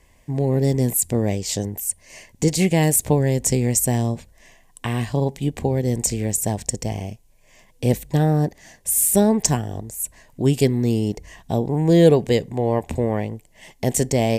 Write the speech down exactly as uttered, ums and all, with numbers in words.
Morning inspirations. Did you guys pour into yourself? I hope you poured into yourself today. If not, sometimes we can need a little bit more pouring. And today